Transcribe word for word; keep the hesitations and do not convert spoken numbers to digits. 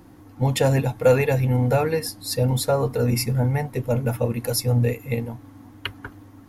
Muchas de las praderas inundables se han usado tradicionalmente para la fabricación de heno.